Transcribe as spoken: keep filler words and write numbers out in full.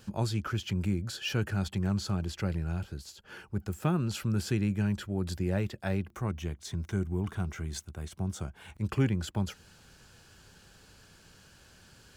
Aussie Christian Gigs showcasing unsigned Australian artists, with the funds from the C D going towards the eight aid projects in third world countries that they sponsor, including sponsor.